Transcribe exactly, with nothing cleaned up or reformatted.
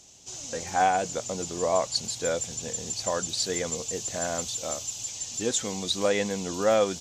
They hide under the rocks and stuff, and it's hard to see them at times. Uh, this one was laying in the road.